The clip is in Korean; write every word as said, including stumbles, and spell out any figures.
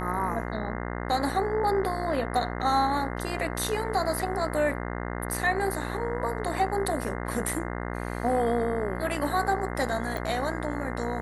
어, 나는 한 번도 약간 아기를 키운다는 생각을 살면서 한 번도 해본 적이 없거든? 어, 그리고 하다못해 나는 애완동물도